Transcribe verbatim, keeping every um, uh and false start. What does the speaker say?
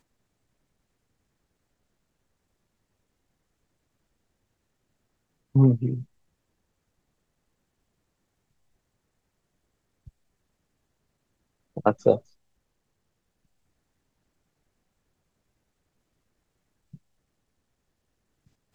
হুম হুম। আচ্ছা।